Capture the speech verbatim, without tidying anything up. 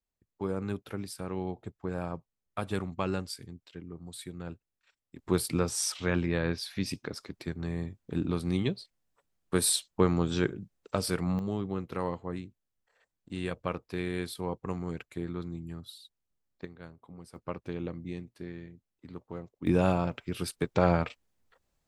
pueda neutralizar o que pueda hallar un balance entre lo emocional y pues las realidades físicas que tiene el- los niños, pues podemos lle- hacer muy buen trabajo ahí. Y aparte eso va a promover que los niños tengan como esa parte del ambiente y lo puedan cuidar y respetar.